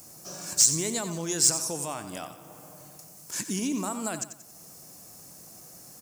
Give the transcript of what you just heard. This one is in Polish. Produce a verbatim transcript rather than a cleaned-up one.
Zmieniam moje zachowania i mam nadzieję,